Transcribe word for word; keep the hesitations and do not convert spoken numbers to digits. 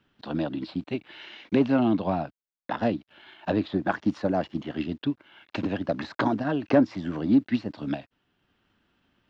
notre maire d'une cité, mais dans un endroit pareil, avec ce marquis de Solage qui dirigeait tout, qu'un véritable scandale qu'un de ses ouvriers puisse être maire.